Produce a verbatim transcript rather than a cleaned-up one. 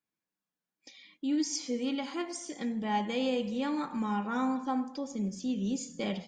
Yusef di lḥebs, mbeɛd ayagi meṛṛa, tameṭṭut n ssid-is terfa.